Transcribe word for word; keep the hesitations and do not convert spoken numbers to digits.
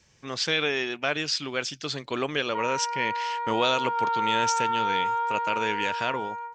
conocer eh, varios lugarcitos en Colombia. La verdad es que me voy a dar la oportunidad este año de tratar de viajar o